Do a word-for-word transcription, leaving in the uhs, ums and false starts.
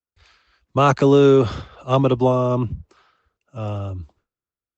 Makalu, Amida Blam, um,